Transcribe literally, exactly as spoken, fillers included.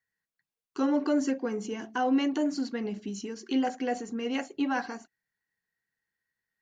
Como consecuencia, aumentan sus beneficios y las clases medias y bajas